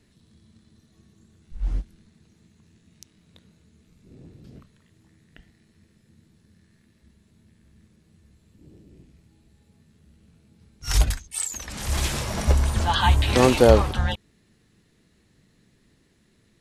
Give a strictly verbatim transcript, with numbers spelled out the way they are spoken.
Don't have.